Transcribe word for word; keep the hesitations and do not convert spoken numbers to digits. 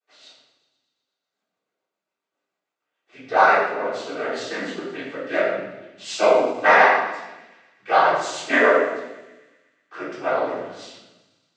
He died for us so that our sins would be forgiven, so that God's Spirit could dwell in us.